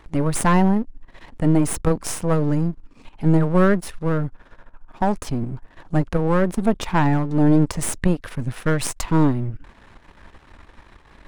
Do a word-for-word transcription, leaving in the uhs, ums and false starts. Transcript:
They were silent, then they spoke slowly, and their words were halting, like the words of a child learning to speak for the first time.